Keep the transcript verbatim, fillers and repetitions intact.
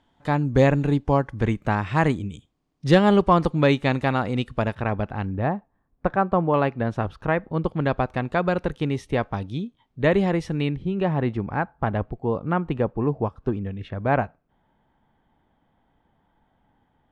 Kan Bern Report berita hari ini. Jangan lupa untuk membagikan kanal ini kepada kerabat Anda, tekan tombol like dan subscribe untuk mendapatkan kabar terkini setiap pagi dari hari Senin hingga hari Jumat pada pukul enam tiga puluh waktu Indonesia Barat.